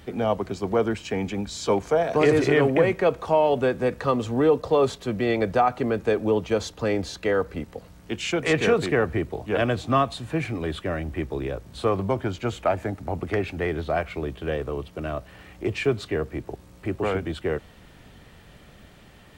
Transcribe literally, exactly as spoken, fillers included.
now because the weather's changing so fast. But if, is it if, a wake-up call that, that comes real close to being a document that will just plain scare people? It should scare it should people. scare people, yeah. And it's not sufficiently scaring people yet. So the book is just, I think the publication date is actually today, though it's been out. It should scare people. People right. should be scared.